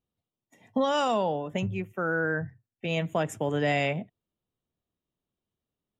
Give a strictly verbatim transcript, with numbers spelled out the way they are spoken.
Hello. Thank you for being flexible today.